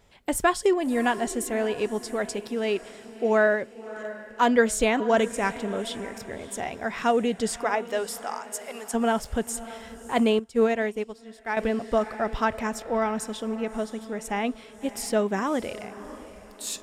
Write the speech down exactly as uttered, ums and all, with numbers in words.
Especially when you're not necessarily able to articulate or understand what exact emotion you're experiencing or how to describe those thoughts. And when someone else puts a name to it or is able to describe it in a book or a podcast or on a social media post like you were saying, it's so validating.